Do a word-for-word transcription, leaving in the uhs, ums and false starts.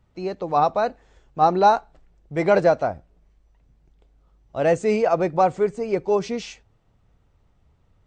है तो वहां पर मामला बिगड़ जाता है। और ऐसे ही अब एक बार फिर से ये कोशिश